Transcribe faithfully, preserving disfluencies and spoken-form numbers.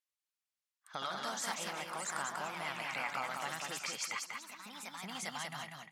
Lontoossa ei ole koskaan kolmea metriä kauempana Fliksistä. Niin se vain on.